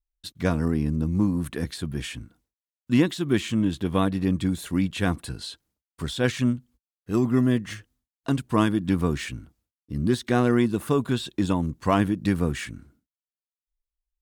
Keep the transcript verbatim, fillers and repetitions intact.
gallery in the moved exhibition. The exhibition is divided into three chapters: procession, pilgrimage, and private devotion. In this gallery, the focus is on private devotion.